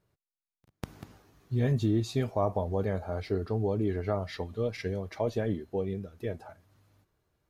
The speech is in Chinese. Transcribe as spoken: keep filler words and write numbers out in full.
延吉新华广播电台是中国历史上首个使用朝鲜语播音的电台。